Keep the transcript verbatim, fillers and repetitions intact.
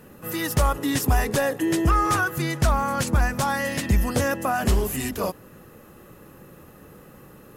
Fist up this my bed. No one fit touch my vibe. Even never no fit up.